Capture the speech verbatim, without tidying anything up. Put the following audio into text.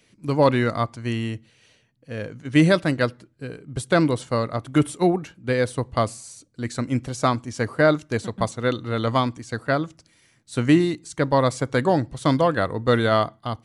Då var det ju att vi, eh, vi helt enkelt eh, bestämde oss för att Guds ord, det är så pass liksom, intressant i sig självt, det är så pass re- relevant i sig självt. Så vi ska bara sätta igång på söndagar och börja att